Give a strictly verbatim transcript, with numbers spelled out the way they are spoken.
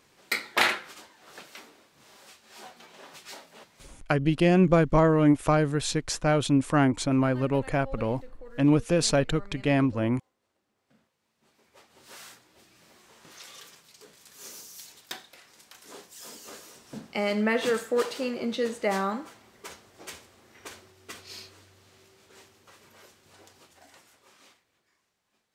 I began by borrowing five or six thousand francs on my little capital, and with this I took to gambling. And measure fourteen inches down.